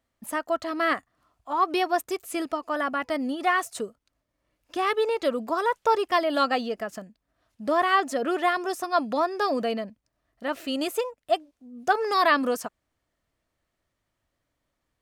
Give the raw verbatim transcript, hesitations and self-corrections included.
भान्साकोठामा अव्यवस्थित शिल्पकलाबाट निराश छु। क्याबिनेटहरू गलत तरिकाले लगाइएका छन्, दराजहरू राम्रोसँग बन्द हुँदैनन्, र फिनिसिङ एकदम नराम्रो छ।